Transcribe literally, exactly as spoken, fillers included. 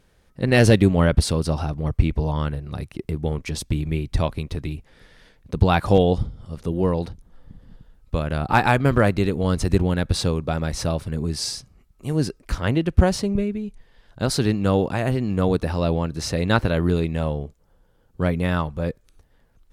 And as I do more episodes, I'll have more people on, and like it won't just be me talking to the the black hole of the world. But uh, I, I remember I did it once. I did one episode by myself, and it was it was kind of depressing, maybe. I also didn't know I, I didn't know what the hell I wanted to say. Not that I really know right now, but